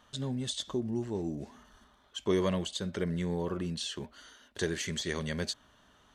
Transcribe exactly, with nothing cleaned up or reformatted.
městskou mluvou, spojovanou s centrem New Orleansu, především s jeho německým